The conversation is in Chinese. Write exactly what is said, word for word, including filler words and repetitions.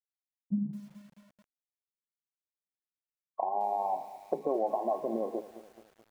嗯，哦，这个我烦恼就没有这个。